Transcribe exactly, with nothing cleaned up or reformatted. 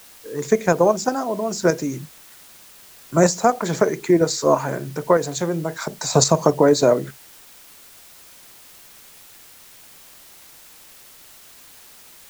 الفكره ضمان سنه وضمان سنتين. ما يستحقش الفرق الكبير ده الصراحه. يعني انت كويس، انا شايف انك خدت صفقه كويسه قوي.